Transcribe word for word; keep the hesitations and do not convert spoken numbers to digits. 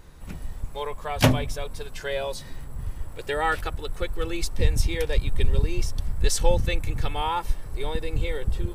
motocross bikes out to the trails. But there are a couple of quick release pins here that you can release. This whole thing can come off. The only thing here are two